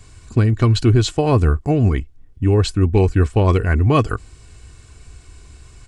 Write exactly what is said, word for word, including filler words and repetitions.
Claim comes to his father only, yours through both your father and mother.